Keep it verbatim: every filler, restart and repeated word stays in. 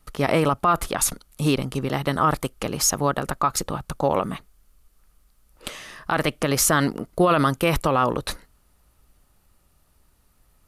tutkija Eila Patjas Hiidenkivi-lehden artikkelissa vuodelta kaksituhattakolme. Artikkelissaan Kuoleman kehtolaulut